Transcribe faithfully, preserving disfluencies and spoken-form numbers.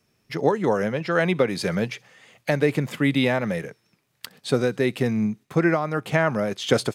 or your image or anybody's image, and they can three D animate it so that they can put it on their camera. It's just a